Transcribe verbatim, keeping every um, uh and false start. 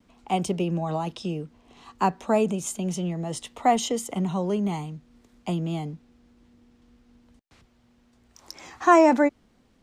and to be more like you. I pray these things in your most precious and holy name. Amen. Hi, everyone.